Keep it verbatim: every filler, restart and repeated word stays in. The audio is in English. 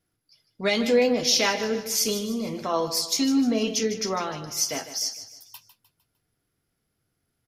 Rendering a shadowed scene involves two major drawing steps.